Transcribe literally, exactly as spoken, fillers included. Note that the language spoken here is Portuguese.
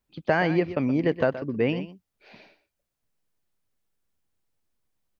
Que tá aí a família, tá tudo bem?